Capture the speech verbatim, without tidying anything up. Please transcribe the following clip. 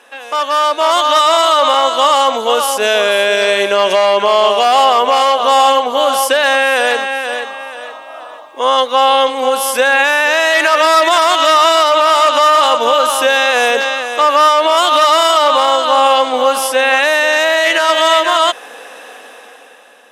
آقام آقام آقام حسین، آقام آقام آقام حسین، آقام حسین، آقام آقام آقام حسین، آقام آقام آقام حسین.